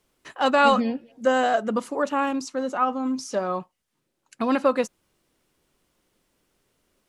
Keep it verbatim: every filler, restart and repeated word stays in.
about mm-hmm. the the before times for this album. So I want to focus